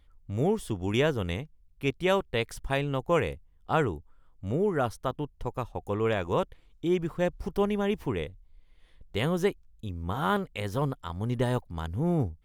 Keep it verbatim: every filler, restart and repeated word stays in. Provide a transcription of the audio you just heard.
মোৰ চুবুৰীয়াজনে কেতিয়াও tax file নকৰে আৰু মোৰ ৰাস্তাটোত থকা সকলোৰে আগত এই বিষয়ে ফুটনি মাৰি ফুৰে। তেওঁ যে ইমান এজন আমনিদায়ক মানুহ।